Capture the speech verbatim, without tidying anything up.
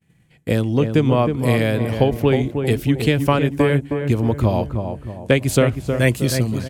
and look and them look up, them and, and hopefully, hopefully, if you can't if find you it there, it there, give them a call. Thank you, sir. Thank you, sir. Thank you so much.